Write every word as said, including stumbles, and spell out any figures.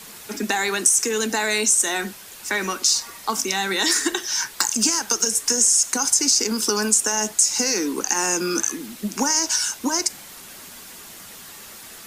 up in Bury, went to school in Bury, so very much of the area. Yeah, but there's the Scottish influence there too. Um, where, where